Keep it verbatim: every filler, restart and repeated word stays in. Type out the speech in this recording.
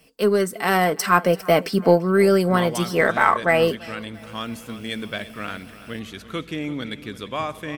It was a topic that people really Ma wanted to wants hear to have about, that right? music running constantly in the background when she's cooking, when the kids are bathing.